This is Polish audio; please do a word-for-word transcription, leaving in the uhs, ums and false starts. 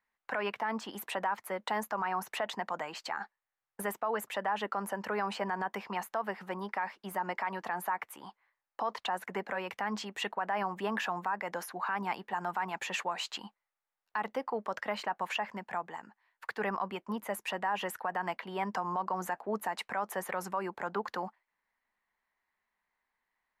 Projektanci i sprzedawcy często mają sprzeczne podejścia. Zespoły sprzedaży koncentrują się na natychmiastowych wynikach i zamykaniu transakcji, podczas gdy projektanci przykładają większą wagę do słuchania i planowania przyszłości. Artykuł podkreśla powszechny problem, w którym obietnice sprzedaży składane klientom mogą zakłócać proces rozwoju produktu